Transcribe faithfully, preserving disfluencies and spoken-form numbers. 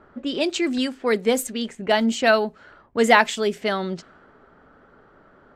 The interview for this week's gun show was actually filmed